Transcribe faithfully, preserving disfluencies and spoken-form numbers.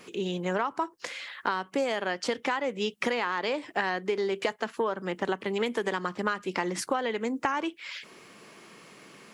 in Europa uh, per cercare di creare uh, delle piattaforme per l'apprendimento della matematica alle scuole elementari